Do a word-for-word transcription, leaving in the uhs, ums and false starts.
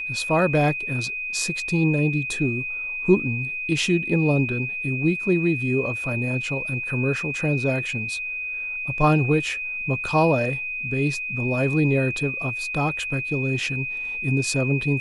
As far back as sixteen ninety-two, Houghton issued in London a weekly review of financial and commercial transactions, upon which Macaulay based the lively narrative of stock speculation in the seventeenth